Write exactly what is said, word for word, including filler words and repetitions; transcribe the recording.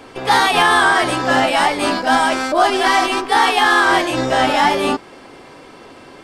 Yalinka, yalinka, oh yalinka, yalinka, yalinka.